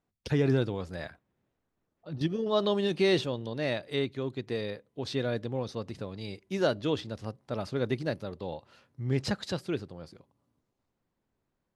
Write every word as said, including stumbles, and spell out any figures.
対やりづらいと思いますね。自分はノミニケーションのね、影響を受けて教えられてものに育ってきたのに、いざ上司になったらそれができないとなると、めちゃくちゃストレスだと思いますよ。